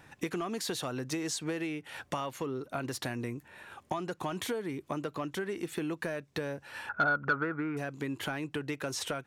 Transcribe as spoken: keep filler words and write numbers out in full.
Economic sociology is very powerful understanding. On the contrary, on the contrary, if you look at uh, uh, the way we have been trying to deconstruct